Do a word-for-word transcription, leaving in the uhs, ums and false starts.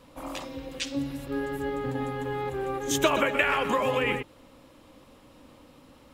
Stop it now, Broly!